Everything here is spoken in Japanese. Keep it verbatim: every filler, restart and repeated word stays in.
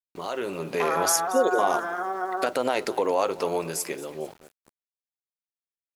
あるので、まあ、そこは仕方ないところはあると思うんですけれども。